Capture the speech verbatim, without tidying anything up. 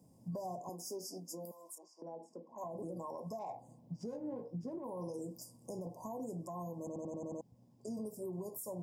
but I'm sure she drinks and she likes to party and all of that. Gener- generally, in the party environment, even if you're with someone